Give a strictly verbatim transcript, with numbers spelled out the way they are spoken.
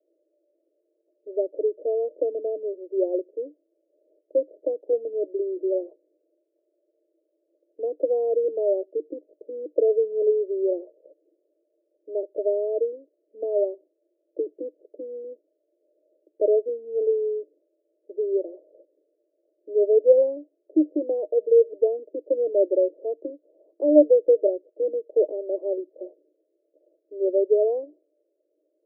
Zakričala som na ňu z diaľky, keď sa ku mne blížila. Na tvári mala typický previnilý výraz. Na tvári mala typický previnilý výraz. Nevedela, či si má obliecť blankitne modré šaty, alebo zobrať tuniku a nohavice. Nevedela,